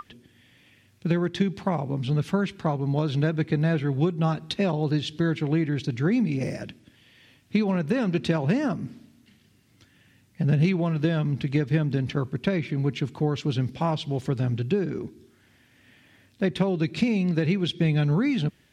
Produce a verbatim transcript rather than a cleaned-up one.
But there were two problems. And the first problem was Nebuchadnezzar would not tell his spiritual leaders the dream he had. He wanted them to tell him. And then he wanted them to give him the interpretation, which of course was impossible for them to do. They told the king that he was being unreasonable.